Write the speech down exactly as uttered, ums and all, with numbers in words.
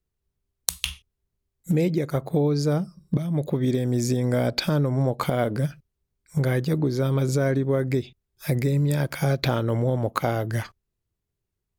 Meeja Kakooza baamukubira emizinga ataano mu mukaaga ng'ajaguza amazaalibwa ge ag'emyaka ataano mu omukaaga.